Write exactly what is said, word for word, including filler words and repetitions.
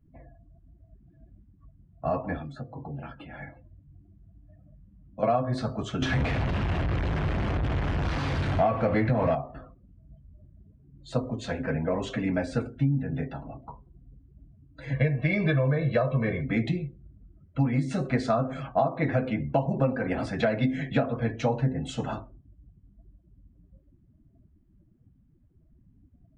आपने हम सबको गुमराह किया है और आप ही सब कुछ सुलझाएंगे। आपका बेटा और आप सब कुछ सही करेंगे और उसके लिए मैं सिर्फ तीन दिन देता हूं आपको। इन तीन दिनों में या तो मेरी बेटी पूरी इज्जत के साथ आपके घर की बहू बनकर यहां से जाएगी, या तो फिर चौथे दिन सुबह